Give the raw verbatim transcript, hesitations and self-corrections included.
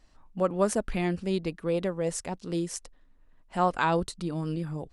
What was apparently the greater risk at least held out the only hope.